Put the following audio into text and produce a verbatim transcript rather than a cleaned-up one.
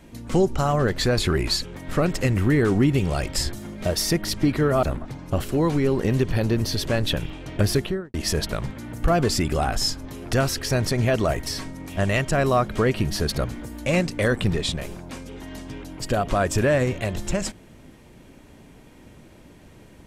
full power accessories, front and rear reading lights, a six-speaker autumn, a four-wheel independent suspension, a security system, privacy glass, dusk sensing headlights, an anti-lock braking system, and air conditioning. Stop by today and test